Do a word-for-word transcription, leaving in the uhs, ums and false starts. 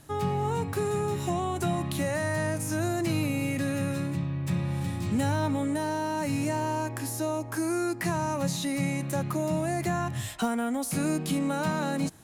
奥ほどけずにいる名もない約束交わした声が鼻の隙間に